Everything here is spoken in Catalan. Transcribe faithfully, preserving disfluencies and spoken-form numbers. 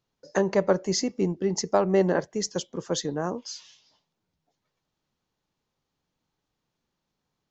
en què participin principalment artistes professionals.